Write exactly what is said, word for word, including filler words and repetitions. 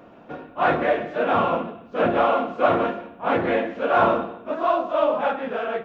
I can't sit down, sit down, servant. I can't sit down. I'm so, so happy that I